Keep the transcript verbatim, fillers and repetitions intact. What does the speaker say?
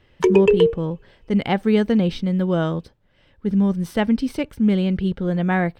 more people than every other nation in the world, with more than seventy-six million people in America